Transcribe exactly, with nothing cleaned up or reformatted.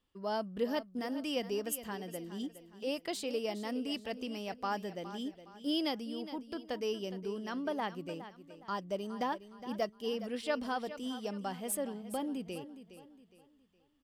ವ ಬೃಹತ್ ನಂದಿಯ ದೇವಸ್ಥಾನದಲ್ಲಿ ಏಕಶಿಲೆಯ ನಂದಿ ಪ್ರತಿಮೆಯ ಪಾದದಲ್ಲಿ ಈ ನದಿಯು ಹುಟ್ಟುತ್ತದೆ ಎಂದು ನಂಬಲಾಗಿದೆ, ಆದ್ದರಿಂದ ಇದಕ್ಕೆ ವೃಷಭಾವತಿ ಎಂಬ ಹೆಸರು ಬಂದಿದೆ.